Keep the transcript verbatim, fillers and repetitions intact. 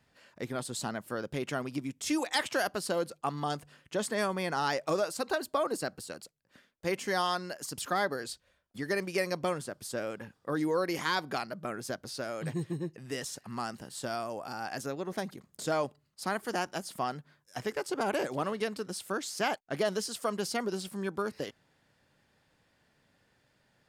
You can also sign up for the Patreon. We give you two extra episodes a month, just Naomi and I, although sometimes bonus episodes. Patreon subscribers, you're going to be getting a bonus episode, or you already have gotten a bonus episode this month. So uh, as a little thank you. So sign up for that. That's fun. I think that's about it. Why don't we get into this first set? Again, this is from December. This is from your birthday.